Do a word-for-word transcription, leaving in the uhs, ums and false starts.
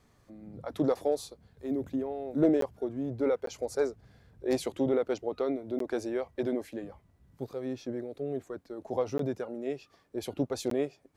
à toute la France et nos clients le meilleur produit de la pêche française et surtout de la pêche bretonne, de nos caseilleurs et de nos fileyeurs. Pour travailler chez Béganton, il faut être courageux, déterminé et surtout passionné.